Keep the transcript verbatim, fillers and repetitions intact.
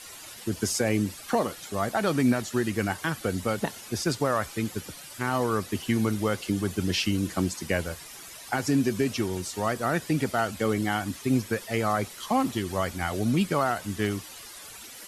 with the same product, right? I don't think that's really going to happen, but no. This is where I think that the power of the human working with the machine comes together. As individuals, right, I think about going out and things that A I can't do right now. When we go out and do